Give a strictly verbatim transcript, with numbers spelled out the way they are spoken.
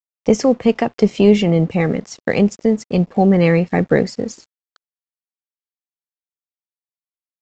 This will pick up diffusion impairments, for instance in pulmonary fibrosis.